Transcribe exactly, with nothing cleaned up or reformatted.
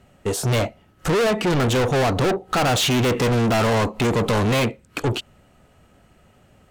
ですね、プロ野球の情報はどっから仕入れてるんだろうっていうことをね、お聞き